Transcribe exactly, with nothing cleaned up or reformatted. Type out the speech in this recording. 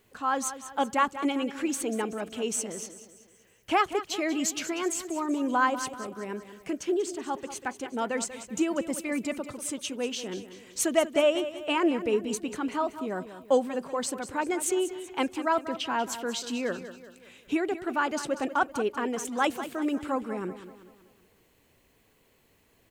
cause of death in an increasing number of cases. Catholic Charities' Transforming Lives program continues to help expectant mothers deal with this very difficult situation so that they and their babies become healthier over the course of a pregnancy and throughout their child's first year. Here to provide us with an update on this life-affirming program